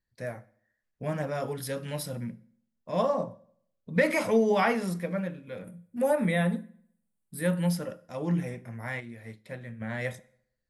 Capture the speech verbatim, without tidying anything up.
بتاع. وانا بقى اقول زياد نصر م- اه بجح، وعايز كمان ال- المهم يعني. زياد نصر اقول هيبقى معايا، هيتكلم معايا،